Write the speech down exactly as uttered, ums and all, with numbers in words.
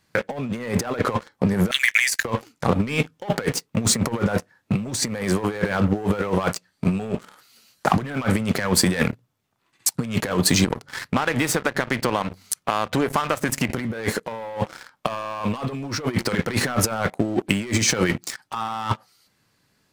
On nie je ďaleko, on je veľmi blízko, ale my opäť, musím povedať, musíme ísť vo viere a dôverovať mu. A budeme mať vynikajúci deň. Vynikajúci život. Marek desiata kapitola. A tu je fantastický príbeh o a, mladom mužovi, ktorý prichádza ku Ježišovi. A